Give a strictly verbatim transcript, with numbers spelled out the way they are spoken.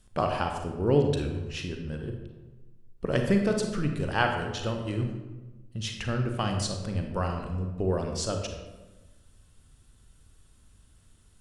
About half the world do, she admitted. But I think that's a pretty good average, don't you? And she turned to find something in brown and bore on the subject.